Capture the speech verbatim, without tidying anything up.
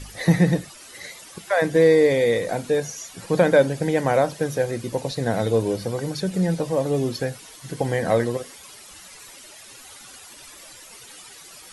Justamente antes, justamente antes que me llamaras, pensé así, tipo cocinar algo dulce, porque me tenía antojo de algo dulce, de comer algo.